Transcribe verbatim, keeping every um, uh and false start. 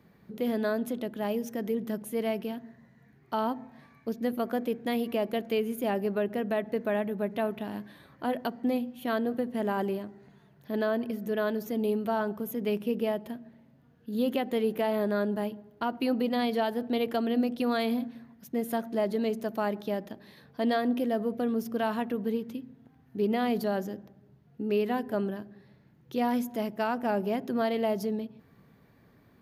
हनान से टकराई उसका दिल धक से रह गया। आप, उसने फ़कत इतना ही कहकर तेज़ी से आगे बढ़कर बेड पे पड़ा दुपट्टा उठाया और अपने शानों पे फैला लिया। हनान इस दौरान उसे नीमवा आंखों से देखे गया था। ये क्या तरीका है हनान भाई, आप यूँ बिना इजाज़त मेरे कमरे में क्यों आए हैं? उसने सख्त लहजे में इस्तफार किया था। हनान के लबों पर मुस्कुराहट उभरी थी। बिना इजाज़त? मेरा कमरा? क्या इस्तेहकाक आ गया तुम्हारे लहजे में?